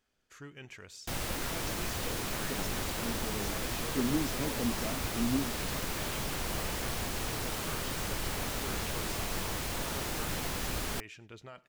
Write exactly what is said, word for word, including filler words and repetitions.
True interests. Does not